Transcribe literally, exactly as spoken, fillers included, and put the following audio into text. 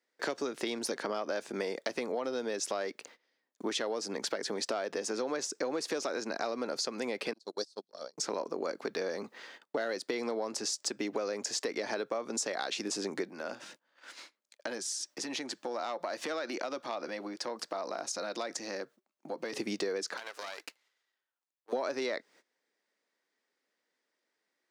a couple of themes that come out there for me. I think one of them is like, which I wasn't expecting when we started this, there's almost, it almost feels like there's an element of something akin to whistleblowing. So a lot of the work we're doing, where it's being the one to, to be willing to stick your head above and say, actually, this isn't good enough. And it's it's interesting to pull that out. But I feel like the other part that maybe we've talked about less, and I'd like to hear what both of you do, is kind of like, what are the